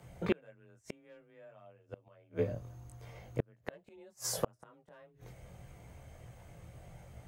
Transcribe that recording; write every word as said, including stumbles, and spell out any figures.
that is a severe wear or is a mild wear. If it continues for some time,